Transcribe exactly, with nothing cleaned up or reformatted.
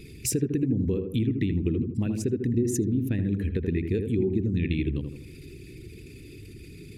മത്സരത്തിന് മുമ്പ് ഇരു ടീമുകളും മത്സരത്തിന്റെ സെമി ഫൈനൽ ഘട്ടത്തിലേക്ക് യോഗ്യത നേടിയിരുന്നു.